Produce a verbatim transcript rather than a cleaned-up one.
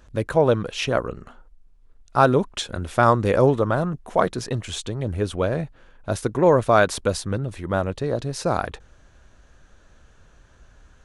They call him Charon. I looked and found the older man quite as interesting in his way as the glorified specimen of humanity at his side.